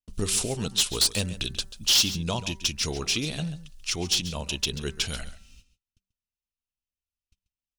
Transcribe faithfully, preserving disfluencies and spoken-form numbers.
The performance was ended. She nodded to Georgie, and Georgie nodded in return.